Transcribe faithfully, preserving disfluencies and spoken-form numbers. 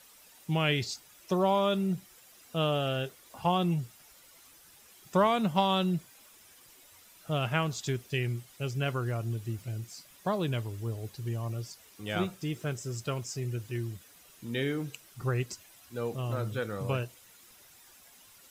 my Thrawn, uh, Han, Thrawn, Han, uh, Houndstooth team has never gotten a defense. Probably never will, to be honest. Yeah. Fleet defenses don't seem to do new great. No, um, not generally. But